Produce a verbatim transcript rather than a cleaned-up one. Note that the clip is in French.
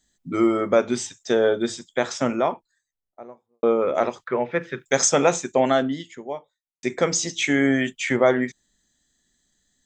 de, bah, de cette, euh, de cette personne-là. Alors, euh, alors qu'en fait, cette personne-là, c'est ton ami, tu vois. C'est comme si tu, tu vas lui